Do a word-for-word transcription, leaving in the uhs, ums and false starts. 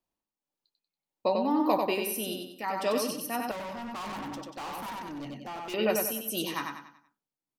保安局表示，較早前收到香港民族黨發言人代表律師致函，